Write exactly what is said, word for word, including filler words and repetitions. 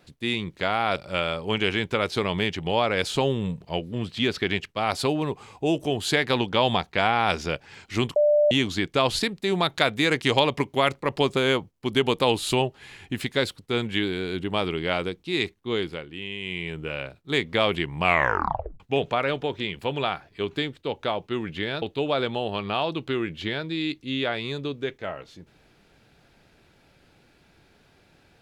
ter em casa, uh, onde a gente tradicionalmente mora, é só um, alguns dias que a gente passa, ou, ou consegue alugar uma casa junto com amigos e tal, sempre tem uma cadeira que rola pro quarto para poder, poder botar o som e ficar escutando de, de madrugada. Que coisa linda! Legal demais! Bom, para aí um pouquinho, vamos lá. Eu tenho que tocar o Pearl Jam, faltou o Alemão Ronaldo, o Pearl Jam e, e ainda o The Cars.